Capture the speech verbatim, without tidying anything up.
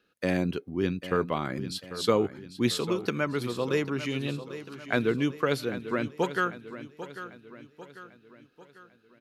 and wind turbines. So we salute the members of the Laborers Union and their new president, Brent Booker.